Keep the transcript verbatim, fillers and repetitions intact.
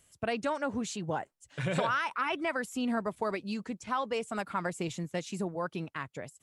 but I don't know who she was. So I, I'd never seen her before, but you could tell based on the conversations that she's a working actress.